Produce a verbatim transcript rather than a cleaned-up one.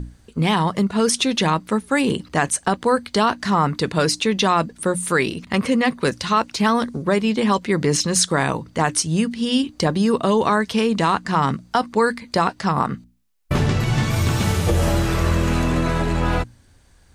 now and post your job for free. That's upwork dot com to post your job for free and connect with top talent ready to help your business grow. That's U P W O R K dot com, upwork dot com.